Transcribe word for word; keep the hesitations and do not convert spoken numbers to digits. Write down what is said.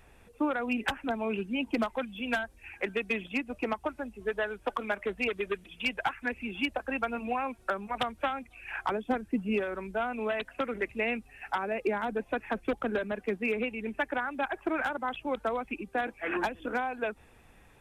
صورة وين احنا موجودين. كما قلت جينا الباب الجديد، وكما قلت انت زاد السوق المركزيه بباب الجديد. احنا في جي تقريبا الموان خمسة على شهر سيدي رمضان، ويكثر الكلام على اعاده فتح السوق المركزيه هذه اللي مسكره عندها اكثر من اربع شهور توا في اطار اشغال